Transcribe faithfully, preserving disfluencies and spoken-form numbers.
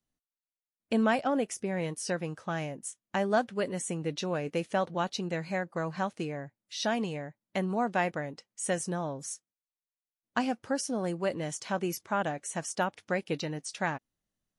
In my own experience serving clients, I loved witnessing the joy they felt watching their hair grow healthier, shinier, and more vibrant, says Knowles. I have personally witnessed how these products have stopped breakage in its tracks.